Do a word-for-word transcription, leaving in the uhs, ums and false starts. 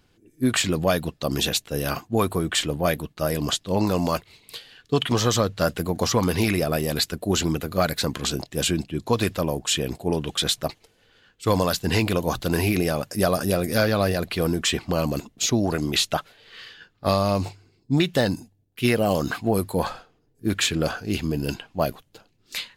yksilön vaikuttamisesta ja voiko yksilö vaikuttaa ilmasto-ongelmaan. Tutkimus osoittaa, että koko Suomen hiilijalanjäljestä kuusikymmentäkahdeksan prosenttia syntyy kotitalouksien kulutuksesta. Suomalaisten henkilökohtainen hiilijalanjälki on yksi maailman suurimmista. Uh, miten, Kiira, on? Voiko yksilö, ihminen vaikuttaa?